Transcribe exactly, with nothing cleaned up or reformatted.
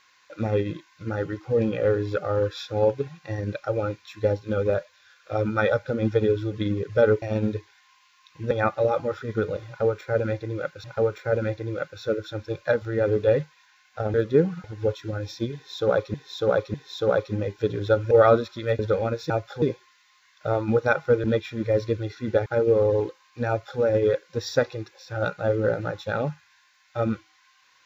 my my recording errors are solved, and I want you guys to know that um, my upcoming videos will be better and going out a lot more frequently. I will try to make a new episode. I will try to make a new episode of something every other day. Um, to do of what you want to see, so I can so I can so I can make videos of them, or I'll just keep making don't want to see. I'll play. Um, without further, make sure you guys give me feedback. I will now play the second Silent Library on my channel. Um,